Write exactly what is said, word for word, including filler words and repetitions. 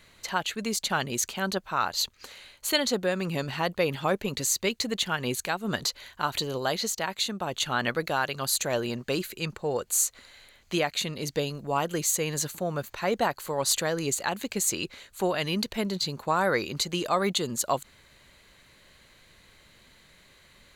touch with his Chinese counterpart. Senator Birmingham had been hoping to speak to the Chinese government after the latest action by China regarding Australian beef imports. The action is being widely seen as a form of payback for Australia's advocacy for an independent inquiry into the origins of